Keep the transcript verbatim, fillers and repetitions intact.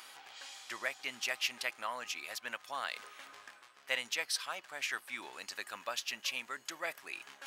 Direct injection technology has been applied that injects high-pressure fuel into the combustion chamber directly,